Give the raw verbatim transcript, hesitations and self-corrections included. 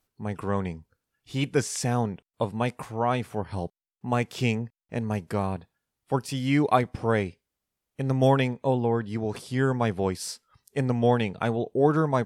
my groaning. Heed the sound of my cry for help, my King and my God. For to you I pray. In the morning, O Lord, you will hear my voice. In the morning I will order my